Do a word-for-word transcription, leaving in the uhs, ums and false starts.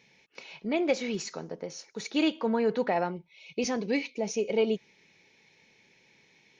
Nendes ühiskondades, kus kiriku mõju tugevam, lisandub ühtlasi religi-